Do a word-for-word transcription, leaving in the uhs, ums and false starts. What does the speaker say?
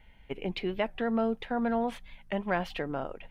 into vector mode terminals and raster mode.